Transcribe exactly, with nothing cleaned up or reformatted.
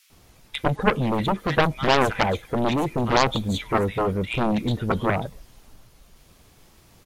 Importantly, this prevents monocytes from releasing glycogen stores they have obtained into the blood.